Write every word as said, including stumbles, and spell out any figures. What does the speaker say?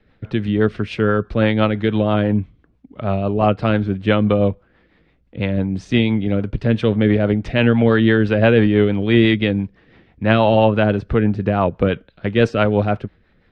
year for sure, playing on a good line uh, a lot of times with Jumbo, and seeing, you know, the potential of maybe having ten or more years ahead of you in the league, and now all of that is put into doubt. But I guess I will have to